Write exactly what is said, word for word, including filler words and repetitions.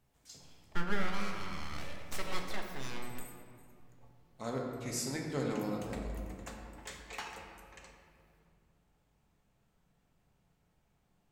Abi kesinlikle öyle bu arada.